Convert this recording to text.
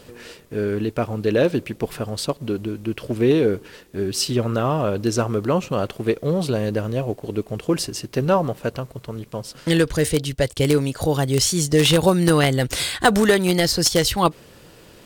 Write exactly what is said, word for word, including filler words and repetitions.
euh, les parents d'élèves, et puis pour faire en sorte de, de, de trouver, euh, euh, s'il y en a, euh, des armes blanches. On a trouvé onze l'année dernière au cours de contrôle. C'est, c'est énorme en fait hein, quand on y pense. Le préfet du Pas-de-Calais au micro Radio six de Jérôme Noël. À Boulogne, une association a